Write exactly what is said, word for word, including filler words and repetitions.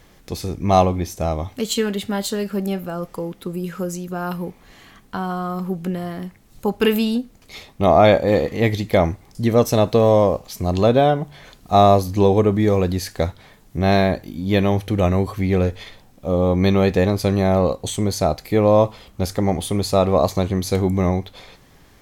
To se málo kdy stává. Většinou, když má člověk hodně velkou tu výchozí váhu a hubne poprvé. No a jak říkám, dívat se na to s nadhledem a z dlouhodobého hlediska, ne jenom v tu danou chvíli. Minulý týden jsem měl osmdesát kilo, dneska mám osmdesát dva a snažím se hubnout.